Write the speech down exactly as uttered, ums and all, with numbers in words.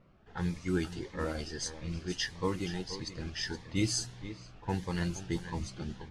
Ambiguity arises in which coordinate system should these components be constant.